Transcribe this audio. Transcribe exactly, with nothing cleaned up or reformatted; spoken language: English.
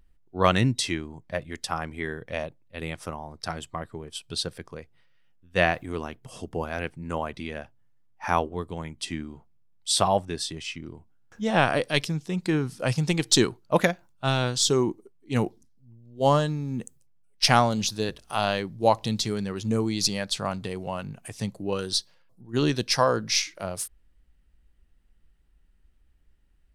run into at your time here at, at Amphenol and Times Microwave specifically that you were like, oh boy, I have no idea how we're going to solve this issue? Yeah, I, I can think of I can think of two. Okay. Uh, so, you know, one challenge that I walked into and there was no easy answer on day one, I think, was really the charge uh,